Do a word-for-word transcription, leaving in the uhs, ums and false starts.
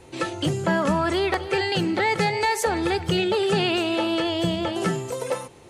இப்ப ஓரிடத்தில் நின்றதென்ன சொல்லு கிளியே.